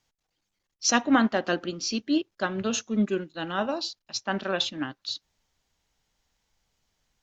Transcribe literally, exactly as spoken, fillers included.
S'ha comentat al principi que ambdós conjunts de nodes estan relacionats.